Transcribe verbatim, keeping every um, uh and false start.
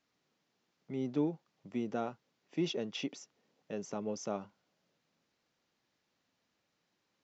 Medu Vada Fish and Chips and Samosa